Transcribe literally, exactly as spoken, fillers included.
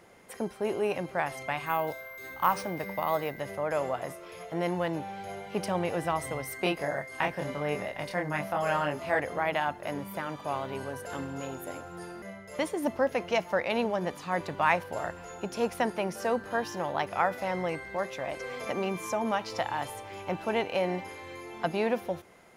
I was completely impressed by how awesome the quality of the photo was. And then when he told me it was also a speaker, I couldn't believe it. I turned my phone on and paired it right up, and the sound quality was amazing. This is the perfect gift for anyone that's hard to buy for. You take something so personal like our family portrait that means so much to us and put it in a beautiful